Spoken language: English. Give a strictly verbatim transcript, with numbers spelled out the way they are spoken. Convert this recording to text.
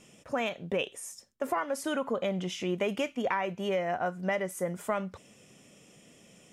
plant-based. The pharmaceutical industry, they get the idea of medicine from